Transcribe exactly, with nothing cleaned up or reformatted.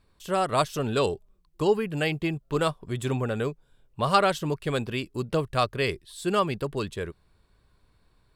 రాష్ట్రంలో Covid nineteen పునః విజృంభణను మహారాష్ట్ర ముఖ్యమంత్రి ఉద్ధవ్ ఠాక్రే సునామీతో పోల్చారు.